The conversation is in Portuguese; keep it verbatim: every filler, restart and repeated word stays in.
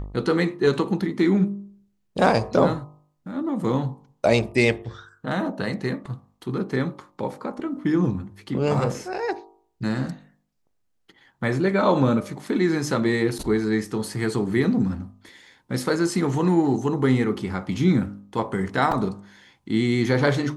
Eu também, eu tô com trinta e um, Ah, então, né? É novão. tá em tempo. É, tá em tempo. Tudo é tempo. Pode ficar tranquilo, mano. Fique em Uhum. paz, É, né? Mas legal, mano. Fico feliz em saber as coisas estão se resolvendo, mano. Mas faz assim, eu vou no, vou no banheiro aqui rapidinho. Tô apertado. E já já a gente